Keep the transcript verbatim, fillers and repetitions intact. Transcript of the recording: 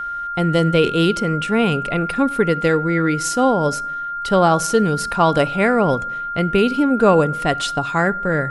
And then they ate and drank, and comforted their weary souls, till Alcinous called a herald, and bade him go and fetch the harper.